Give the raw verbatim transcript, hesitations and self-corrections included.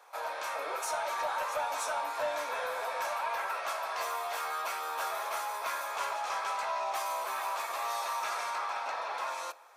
Looks like I found something new.